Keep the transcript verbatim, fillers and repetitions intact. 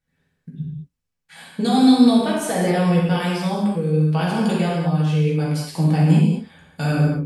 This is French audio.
Non, non, non, pas de salaire, mais par exemple, euh, par exemple, regarde, moi, j'ai ma petite compagnie. Euh,